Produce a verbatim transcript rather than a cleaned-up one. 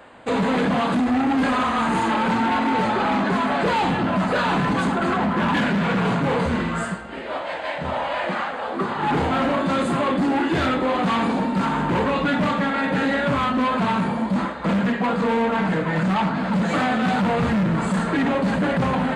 Che